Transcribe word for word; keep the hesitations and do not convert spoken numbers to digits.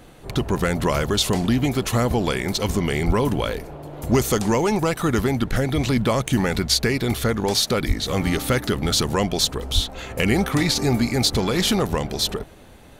to prevent drivers from leaving the travel lanes of the main roadway. With a growing record of independently documented state and federal studies on the effectiveness of rumble strips, an increase in the installation of rumble strips,